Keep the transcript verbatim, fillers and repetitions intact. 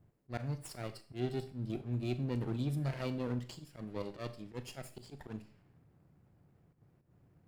Lange Zeit bildeten die umgebenden Olivenhaine und Kiefernwälder die wirtschaftliche Grund